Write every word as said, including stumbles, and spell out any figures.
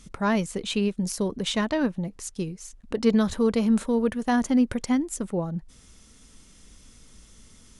surprised that she even sought the shadow of an excuse, but did not order him forward without any pretence of one.